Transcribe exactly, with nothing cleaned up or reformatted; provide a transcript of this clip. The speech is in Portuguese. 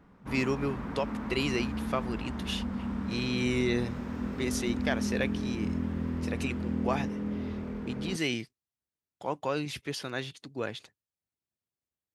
virou meu top três aí de favoritos. E pensei, cara, será que será que ele concorda? Me diz aí, qual quais os personagens que tu gosta?